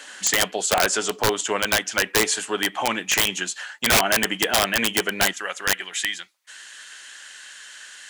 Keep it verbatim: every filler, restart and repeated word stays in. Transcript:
sample size as opposed to on a night-to-night basis where the opponent changes, you know, on any on any given night throughout the regular season.